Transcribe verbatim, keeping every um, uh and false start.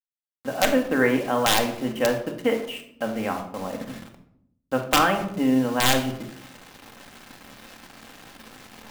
The other three allow you to adjust the pitch of the oscillator. So fine-tune allows you to